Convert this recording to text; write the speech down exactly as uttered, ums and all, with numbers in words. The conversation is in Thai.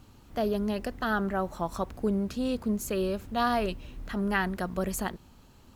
แต่ยังไงก็ตามเราขอขอบคุณที่คุณเซฟได้ทำงานกับบริษัท